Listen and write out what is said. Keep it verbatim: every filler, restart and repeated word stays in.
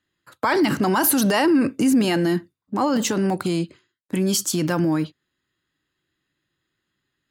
в спальнях, но мы осуждаем измены. Мало ли что он мог ей принести домой.